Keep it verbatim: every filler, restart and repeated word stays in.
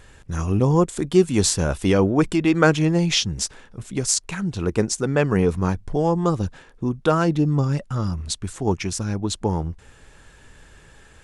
Now, Lord, forgive you, sir, for your wicked imaginations, and for your scandal against the memory of my poor mother, who died in my arms before Josiah was born.